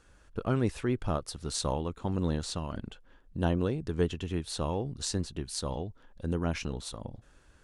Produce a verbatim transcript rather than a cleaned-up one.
but only three parts of the soul are commonly assigned, namely the vegetative soul, the sensitive soul, and the rational soul.